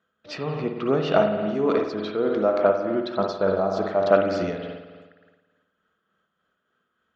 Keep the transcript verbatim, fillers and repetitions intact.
Die Reaktion wird durch eine Myoisoterglycosyltransferase katalysiert.